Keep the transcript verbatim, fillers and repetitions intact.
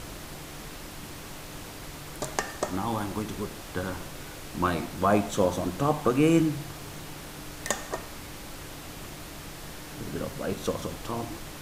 Now I'm going to put uh, my white sauce on top again. A little bit of white sauce on top.